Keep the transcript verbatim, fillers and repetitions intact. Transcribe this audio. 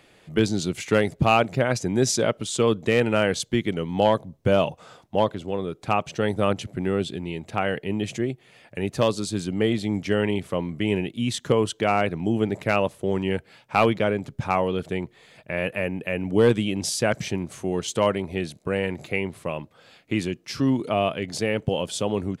Business of Strength podcast. In this episode, Dan and I are speaking to Mark Bell. Mark is one of the top strength entrepreneurs in the entire industry, and he tells us his amazing journey from being an East Coast guy to moving to California, how he got into powerlifting, and, and, and where the inception for starting his brand came from. He's a true uh, example of someone who